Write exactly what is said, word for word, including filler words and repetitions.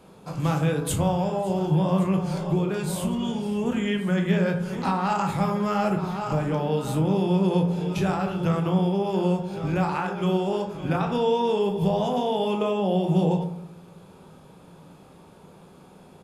مهتابان گل سوریمه احمر بیاض و گردن و لعل و لب و بالا و